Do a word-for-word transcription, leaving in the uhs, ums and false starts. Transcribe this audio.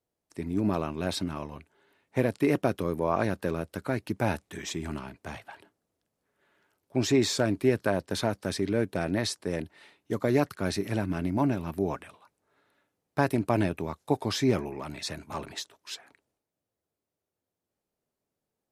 Jumalan läsnäolon, herätti epätoivoa ajatella, että kaikki päättyisi jonain päivänä. Kun siis sain tietää, että saattaisin löytää nesteen, joka jatkaisi elämääni monella vuodella, päätin paneutua koko sielullani sen valmistukseen.